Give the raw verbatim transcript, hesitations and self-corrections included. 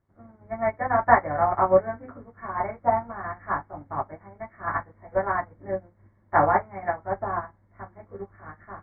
ยังไงก็แล้วแต่เดี๋ยวเราเอาเรื่องที่คุณลูกค้าได้แจ้งมาค่ะส่งต่อไปให้นะคะอาจจะใช้เวลานิดนึงแต่ว่ายังไงเราก็จะทำให้คุณลูกค้าค่ะ